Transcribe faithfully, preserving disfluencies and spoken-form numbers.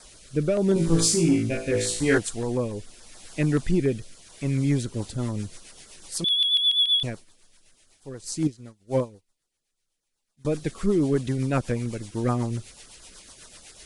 The bellman perceived that their spirits were low, and repeated, in musical tone, some kept for a season of woe. But the crew would do nothing but groan.